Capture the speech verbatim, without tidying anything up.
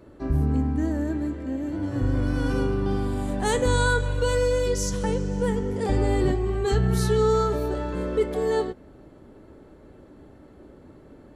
قدامك انا انا عم بلش حبك، انا لما بشوفك بتلبى